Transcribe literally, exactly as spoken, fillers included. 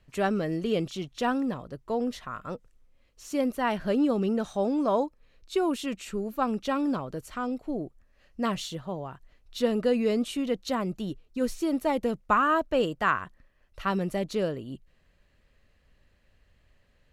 专门炼制樟脑的工厂。现在很有名的红楼就是储放樟脑的仓库。那时候啊，整个园区的占地有现在的八倍大。他们在这里